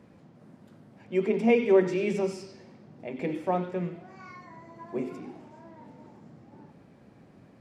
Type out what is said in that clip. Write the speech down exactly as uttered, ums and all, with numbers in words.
You can take your Jesus and confront them with you.